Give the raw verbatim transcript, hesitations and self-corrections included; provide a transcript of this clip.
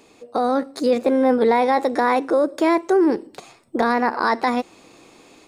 और कीर्तन में बुलाएगा तो गाय को क्या तुम गाना आता है?